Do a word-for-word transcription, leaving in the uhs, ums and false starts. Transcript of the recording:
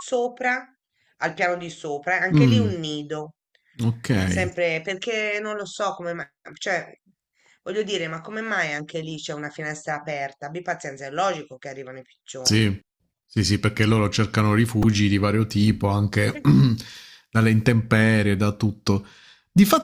sopra, al piano di sopra, e anche lì Mm, un nido. ok. Sempre perché non lo so come mai, cioè, voglio dire, ma come mai anche lì c'è una finestra aperta? Abbi pazienza, è logico che arrivano i piccioni. Sì, sì, sì, perché loro cercano rifugi di vario tipo, anche dalle intemperie, da tutto. Difatti